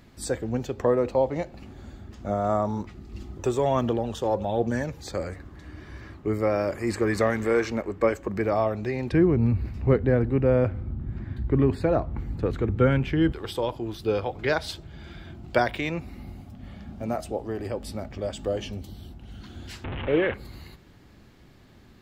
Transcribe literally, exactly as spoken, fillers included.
Second winter prototyping it. Um, designed alongside my old man, so we've uh, he's got his own version that we've both put a bit of R and D into and worked out a good, uh, good little setup. So it's got a burn tube that recycles the hot gas back in, and that's what really helps the natural aspiration. Oh yeah.